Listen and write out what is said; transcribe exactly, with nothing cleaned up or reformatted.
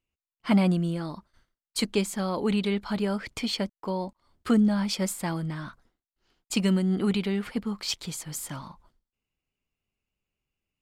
하나님이여, 주께서 우리를 버려 흩으셨고 분노하셨사오나 지금은 우리를 회복시키소서.